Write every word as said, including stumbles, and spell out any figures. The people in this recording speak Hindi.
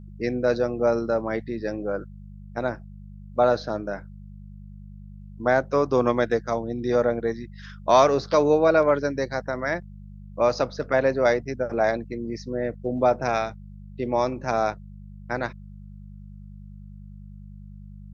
In the jungle the mighty jungle, है ना। बड़ा शानदार। मैं तो दोनों में देखा हूँ, हिंदी और अंग्रेजी। और उसका वो वाला वर्जन देखा था मैं, और सबसे पहले जो आई थी द लायन किंग, जिसमें पुम्बा था, टिमोन था, है ना।